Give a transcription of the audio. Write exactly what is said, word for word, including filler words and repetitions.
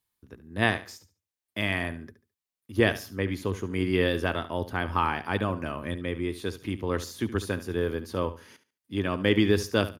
the next. And yes, maybe social media is at an all-time high. I don't know. And maybe it's just people are super sensitive. And so, you know, maybe this stuff